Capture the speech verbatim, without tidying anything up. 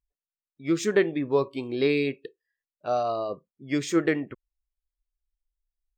you shouldn't be working late. Uh, you shouldn't